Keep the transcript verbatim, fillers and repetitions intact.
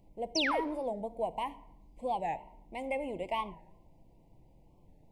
แล้วปีหน้ามันจะลงประกวดปะเผื่อแบบแม่งได้ไปอยู่ด้วยกัน